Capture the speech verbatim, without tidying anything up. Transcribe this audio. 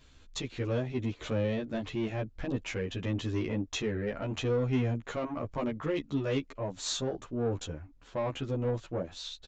In particular, he declared that he had penetrated into the interior until he had come upon a great lake of salt water far to the northwest.